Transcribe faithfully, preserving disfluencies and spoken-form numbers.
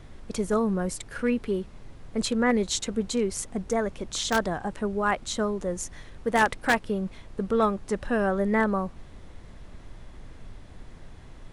It is almost creepy, and she managed to produce a delicate shudder of her white shoulders without cracking the Blanc de Pearl enamel.